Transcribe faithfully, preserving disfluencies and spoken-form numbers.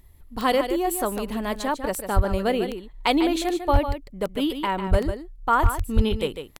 भारतीय संविधानाच्या प्रस्तावनेवरील ॲनिमेशनपट the preamble पाच मिनिटे